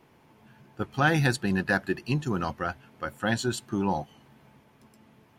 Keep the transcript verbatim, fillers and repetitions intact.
The play has been adapted into an opera by Francis Poulenc.